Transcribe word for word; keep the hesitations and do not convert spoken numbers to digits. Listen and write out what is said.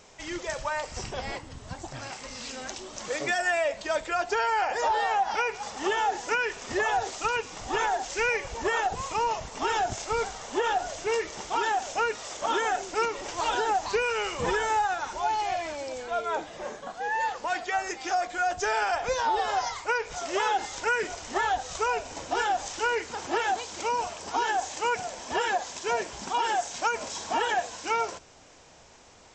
You get wet. Ingele, qui a éclaté. Yes, yes, yes, yes, yes, yes, oh, yes, yes, yes, yes, yes, Michael, qui a éclaté. Yes, yes, yes, yes, yes, yes, oh, yes, yes, yes, yes, yes.